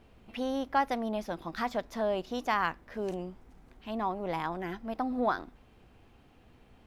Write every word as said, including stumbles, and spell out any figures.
พี่ก็จะมีในส่วนของค่าชดเชยที่จะคืนให้น้องอยู่แล้วนะไม่ต้องห่วง